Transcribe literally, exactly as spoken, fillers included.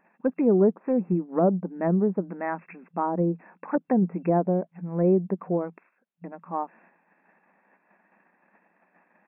With the elixir he rubbed the members of the master's body, put them together, and laid the corpse in a coffin.